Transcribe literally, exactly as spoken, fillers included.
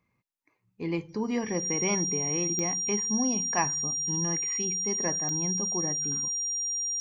El estudio referente a ella es muy escaso y no existe tratamiento curativo.